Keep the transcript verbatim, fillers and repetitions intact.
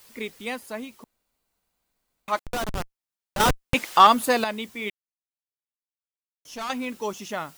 ਕ੍ਰਿਤੀਆਂ ਸਹੀ ਇੱਕ ਆਮ ਸੈਲਾਨੀ ਭੀੜ ਸ਼ਾਹੀਨ ਕੋਸ਼ਿਸ਼ਾਂ